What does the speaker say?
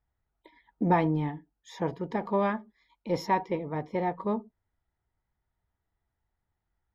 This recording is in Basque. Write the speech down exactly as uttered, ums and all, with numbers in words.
Baina, sortutakoa, esate baterako,